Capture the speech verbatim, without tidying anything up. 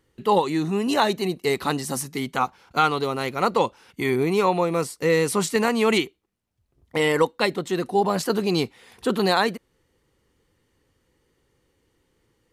というふうに相手に、えー、感じさせていたのではないかなというふうに思います。えー、そして何より、えー、ろっかい途中で降板した時にちょっとね相手